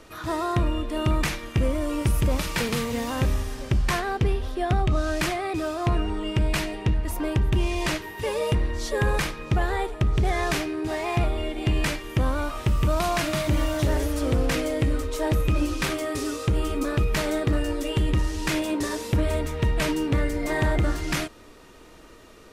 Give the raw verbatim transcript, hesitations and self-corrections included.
Hold on, will you step it up? I'll be your one and only. Let's make it official. Right now I'm ready to fall for you. Trust you, will you trust me? Will you be my family? Be my friend and my lover?